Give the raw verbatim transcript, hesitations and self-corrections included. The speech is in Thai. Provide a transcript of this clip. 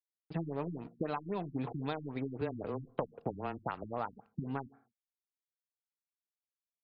ใช่แล้วผมเป็นร้านที่ผมกินคุ้มมากผมไปกินกับเพื่อนแบบตกผมประมาณสามร้อยกว่าบาทคุ้มมาก